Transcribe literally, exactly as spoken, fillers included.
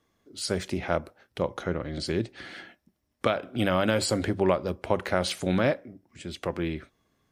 safety hub dot co dot n z. But, you know, I know some people like the podcast format, which is probably